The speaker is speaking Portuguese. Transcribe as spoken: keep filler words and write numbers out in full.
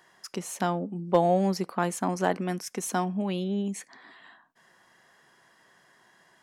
que são bons e quais são os alimentos que são ruins.